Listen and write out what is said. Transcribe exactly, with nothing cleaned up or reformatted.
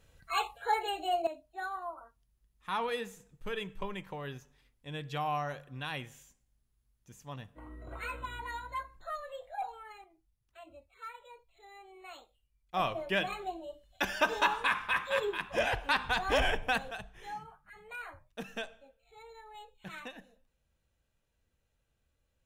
I put it in a jar. How is putting pony cores in a jar nice? Just wanna. I got all the pony corn, and the tiger turned nice. Oh, the good. Lemon is evil, and so a mouse. The turtle is happy.